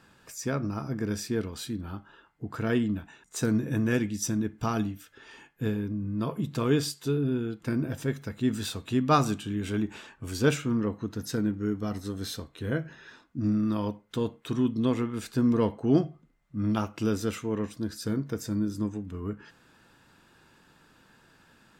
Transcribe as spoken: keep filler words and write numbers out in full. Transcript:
Reakcja na agresję Rosji na Ukrainę. Ceny energii, ceny paliw. No i to jest ten efekt takiej wysokiej bazy, czyli jeżeli w zeszłym roku te ceny były bardzo wysokie, no to trudno, żeby w tym roku na tle zeszłorocznych cen te ceny znowu były